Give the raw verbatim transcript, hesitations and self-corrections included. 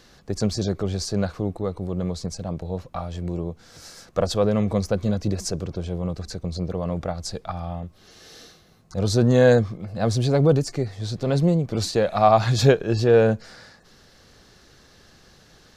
Teď jsem si řekl, že si na chvilku jako od nemocnice dám pohov a že budu pracovat jenom konstantně na té desce, protože ono to chce koncentrovanou práci a rozhodně, já myslím, že tak bude vždycky, že se to nezmění prostě a že, že